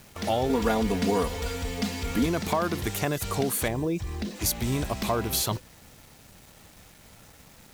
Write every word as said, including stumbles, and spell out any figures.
all around the world. Being a part of the Kenneth Cole family is being a part of something.